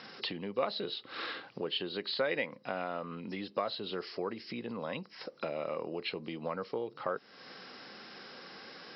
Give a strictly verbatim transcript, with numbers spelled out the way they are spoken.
two new buses, which is exciting. Um, these buses are forty feet in length, uh, which will be wonderful. Cart